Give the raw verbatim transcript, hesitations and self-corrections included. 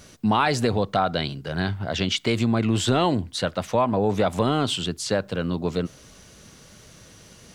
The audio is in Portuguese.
mais derrotada ainda, né? A gente teve uma ilusão, de certa forma, houve avanços, etcétera, no governo